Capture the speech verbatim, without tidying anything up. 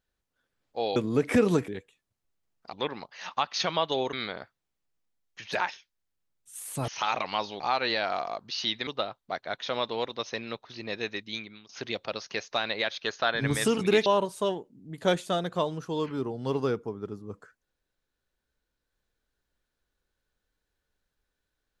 O Lıkır lıkır. olur mu? Akşama doğru mu? Güzel. Sar. Sarmaz o. Var ya bir şeydi bu da. Bak akşama doğru da senin o kuzinede dediğin gibi mısır yaparız. Kestane. Gerçi kestanenin mevsimi Mısır direkt geç- varsa birkaç tane kalmış olabilir. Onları da yapabiliriz bak.